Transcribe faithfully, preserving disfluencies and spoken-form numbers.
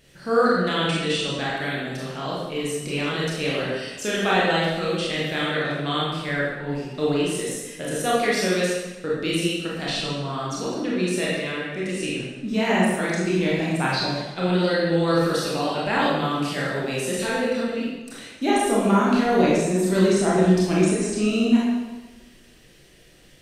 Her non-traditional background in mental health is Dayana Taylor, certified life coach and founder of Mom Care Oasis. That's a self-care service for busy professional moms. Welcome to Reset, Dayana. Good to see you. Yes, great to be here. Thanks, Asha. I want to learn more, first of all, about Mom Care Oasis. How did it come to be? Yes, so Mom Care Oasis really started in twenty sixteen.